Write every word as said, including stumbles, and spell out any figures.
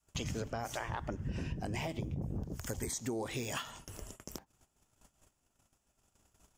is about to happen, and heading for this door here.